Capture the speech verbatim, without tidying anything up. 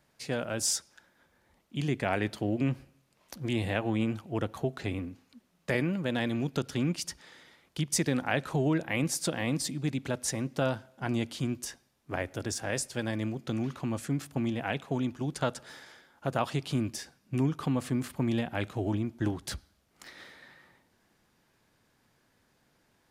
als illegale Drogen wie Heroin oder Kokain. Denn wenn eine Mutter trinkt, gibt sie den Alkohol eins zu eins über die Plazenta an ihr Kind weiter. Das heißt, wenn eine Mutter null Komma fünf Promille Alkohol im Blut hat, hat auch ihr Kind null Komma fünf Promille Alkohol im Blut.